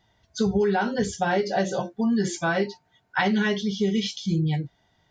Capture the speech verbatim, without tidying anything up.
sowohl landesweit als auch bundesweit einheitliche Richtlinien.